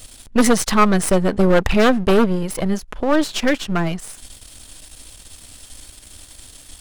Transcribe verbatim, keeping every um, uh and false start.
Missus Thomas said that they were a pair of babies and as poor as church mice.